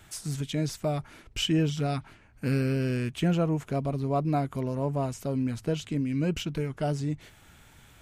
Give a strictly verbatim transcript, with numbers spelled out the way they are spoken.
z zwycięstwa przyjeżdża ciężarówka, bardzo ładna, kolorowa, z całym miasteczkiem i my przy tej okazji